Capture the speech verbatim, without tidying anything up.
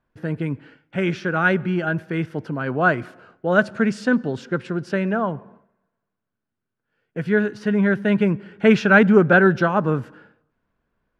thinking, hey, should I be unfaithful to my wife? Well, that's pretty simple. Scripture would say no. If you're sitting here thinking, hey, should I do a better job of